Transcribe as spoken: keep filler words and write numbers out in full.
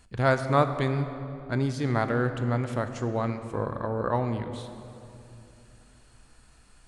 It has not been an easy matter to manufacture one for our own use.